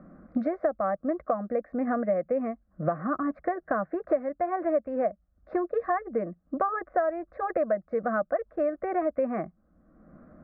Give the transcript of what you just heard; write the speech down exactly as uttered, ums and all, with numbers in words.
जिस apartment complex में हम रहते हैं वहाँ आजकल काफी चहल पहल रहती है, क्योंकि हर दिन बहुत सारे छोटे बच्चे वहाँ पर खेलते रहते हैं।